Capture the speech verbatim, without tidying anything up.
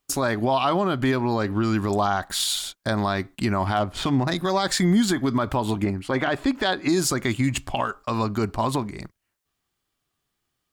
it's like, well, I want to be able to like really relax and like, you know, have some like relaxing music with my puzzle games. Like, I think that is like a huge part of a good puzzle game.